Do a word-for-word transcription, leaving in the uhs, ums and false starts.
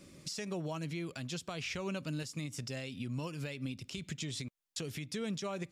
single one of you, and just by showing up and listening today, you motivate me to keep producing. So if you do enjoy the